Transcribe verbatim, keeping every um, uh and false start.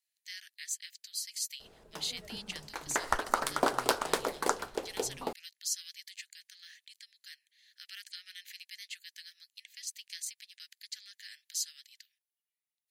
S F dua enam nol Machete jatuh pesawat di kota Malaysia. Jenazah dua pilot pesawat itu juga telah ditemukan. Aparat keamanan Filipina juga tengah menginvestigasi penyebab kecelakaan pesawat itu.